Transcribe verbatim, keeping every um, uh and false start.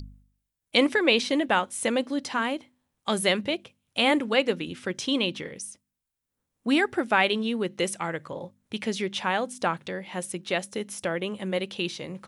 Information about semaglutide, Ozempic, and Wegovy for teenagers. We are providing you with this article because your child's doctor has suggested starting a medication